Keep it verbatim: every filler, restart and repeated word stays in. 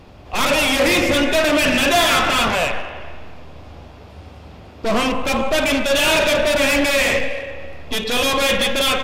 अगर यही संकट हमें नजर आता है तो हम कब तक इंतजार करते रहेंगे कि चलो भाई जितना